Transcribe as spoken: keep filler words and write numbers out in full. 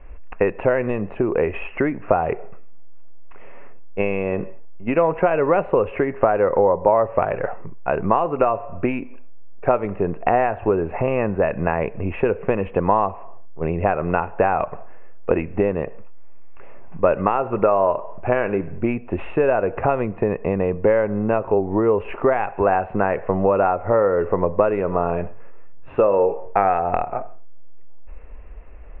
it turned into a street fight. And you don't try to wrestle a street fighter or a bar fighter. Uh, Mazadov beat Covington's ass with his hands that night. He should have finished him off when he had him knocked out, but he didn't. But Masvidal apparently beat the shit out of Covington in a bare-knuckle real scrap last night, from what I've heard from a buddy of mine. So, uh...